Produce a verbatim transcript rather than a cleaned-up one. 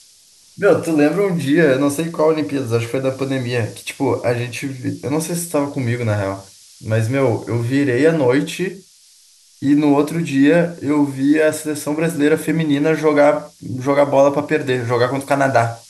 Meu, tu lembra um dia, eu não sei qual Olimpíadas, acho que foi da pandemia, que tipo, a gente, vi- eu não sei se você tava comigo na real, mas meu, eu virei à noite e no outro dia eu vi a seleção brasileira feminina jogar, jogar bola pra perder, jogar contra o Canadá.